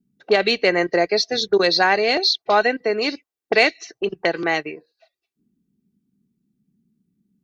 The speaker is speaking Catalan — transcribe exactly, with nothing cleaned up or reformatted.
que habiten entre aquestes dues àrees poden tenir trets intermedis.